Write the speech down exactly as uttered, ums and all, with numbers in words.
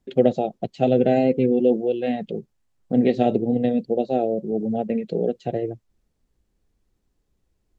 थोड़ा सा अच्छा लग रहा है कि वो लोग बोल रहे हैं, तो उनके साथ घूमने में थोड़ा सा और वो घुमा देंगे तो और अच्छा रहेगा।